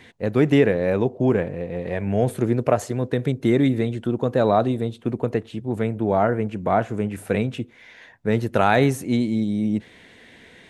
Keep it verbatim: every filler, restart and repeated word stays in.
É doideira, é loucura. É, é monstro vindo pra cima o tempo inteiro e vem de tudo quanto é lado e vem de tudo quanto é tipo. Vem do ar, vem de baixo, vem de frente, vem de trás e,